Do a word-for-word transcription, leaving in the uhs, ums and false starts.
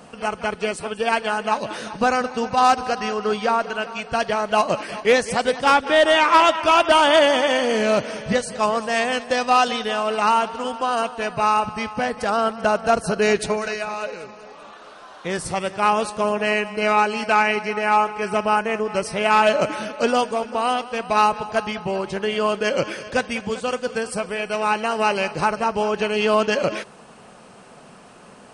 दर दर्जे समझा जाता, मरण तू बाद कदी उन्होंने याद न किया जाता। ये सदका मेरे आका दा है जिस कौनैन दे वाली ने औलाद नू मां ते बाप दी पहचान दा दर्स दे छोड़िया। ये सदका उस कौनैन दे वाली दा है जिन्हें आके जमाने नू दसिया है लोगों मां ते बाप कदी बोझ नहीं होंदे, कदी बुजुर्ग ते सफेद वाला वाले घर दा बोझ नहीं होंदे।